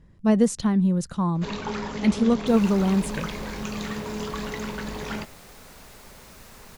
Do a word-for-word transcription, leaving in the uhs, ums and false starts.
By this time he was calm, and he looked over the landscape.